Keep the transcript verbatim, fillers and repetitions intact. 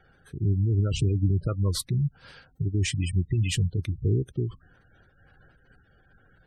My w naszym regionie tarnowskim zgłosiliśmy pięćdziesiąt takich projektów.